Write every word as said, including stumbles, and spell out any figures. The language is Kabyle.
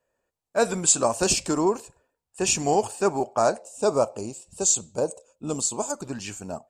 Ad mesleɣ tacekṛurt, tacmuxt, tabuqalt, tabaqit, tasebbalt, lmesbeḥ akked lǧefna.